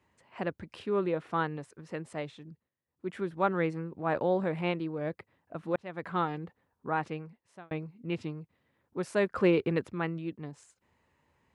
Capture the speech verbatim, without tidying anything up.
had a peculiar fineness of sensation, which was one reason why all her handiwork, of whatever kind, writing, sewing, knitting, was so clear in its minuteness.